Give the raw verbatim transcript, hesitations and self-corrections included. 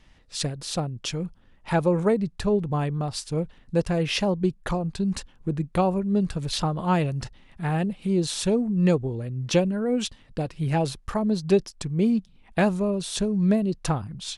said Sancho, "have already told my master that I shall be content with the government of some island, and he is so noble and generous that he has promised it to me ever so many times."